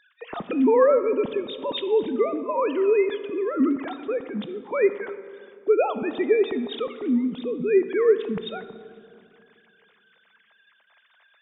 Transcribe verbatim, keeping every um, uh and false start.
The more evidence it's possible to grandpa you into the Roman Catholic and to the Quaker without mitigating the sufferings of the Puritan sect.